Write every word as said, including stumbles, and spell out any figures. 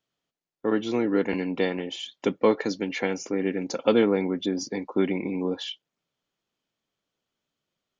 Originally written in Danish, the book has been translated into other languages including English.